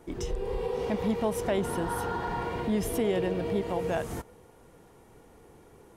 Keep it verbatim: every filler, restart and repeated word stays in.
In people's faces, you see it in the people that